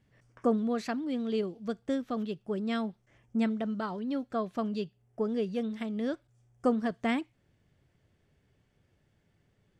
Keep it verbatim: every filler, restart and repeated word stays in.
cùng mua sắm nguyên liệu, vật tư phòng dịch của nhau nhằm đảm bảo nhu cầu phòng dịch của người dân hai nước, cùng hợp tác.